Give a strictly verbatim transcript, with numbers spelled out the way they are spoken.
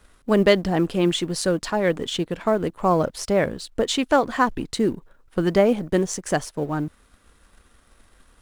When bedtime came she was so tired that she could hardly crawl upstairs, but she felt happy too, for the day had been a successful one.